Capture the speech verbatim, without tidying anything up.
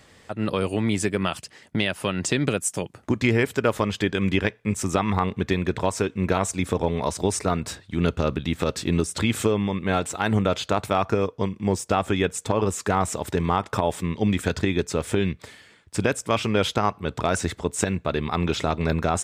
Euro miese gemacht. Mehr von Tim Britztrup. Gut die Hälfte davon steht im direkten Zusammenhang mit den gedrosselten Gaslieferungen aus Russland. Uniper beliefert Industriefirmen und mehr als hundert Stadtwerke und muss dafür jetzt teures Gas auf dem Markt kaufen, um die Verträge zu erfüllen. Zuletzt war schon der Start mit dreißig Prozent bei dem angeschlagenen Gas